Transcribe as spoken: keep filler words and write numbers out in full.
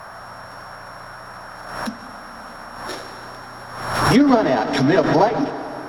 You run out, commit a blatant